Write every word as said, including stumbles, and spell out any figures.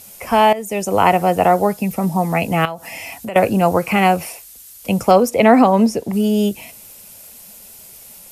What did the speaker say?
because there's a lot of us that are working from home right now that are, you know, we're kind of enclosed in our homes. We